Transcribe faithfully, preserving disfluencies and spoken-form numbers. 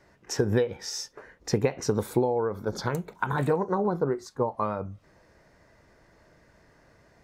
to this to get to the floor of the tank, and I don't know whether it's got um,